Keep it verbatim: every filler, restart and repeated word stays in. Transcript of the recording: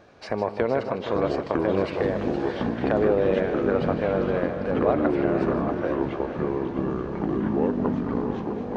Emociones con todas las situaciones que, que ha habido de, de las sanciones de, del V A R, que al final se hace